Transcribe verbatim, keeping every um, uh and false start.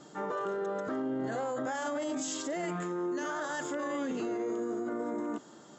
No bowing stick, not for you.